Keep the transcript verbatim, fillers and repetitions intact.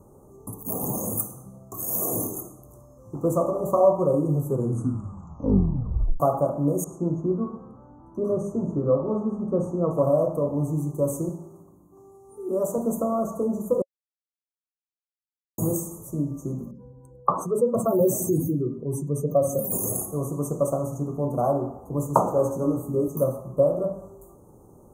O pessoal também fala por aí, referente faca nesse sentido e nesse sentido. Alguns dizem que assim é o correto, alguns dizem que é assim. E essa questão eu acho que é indiferente nesse sentido. Se você passar nesse sentido, ou se você passar, ou se você passar no sentido contrário, como se você estivesse tirando o filete da pedra,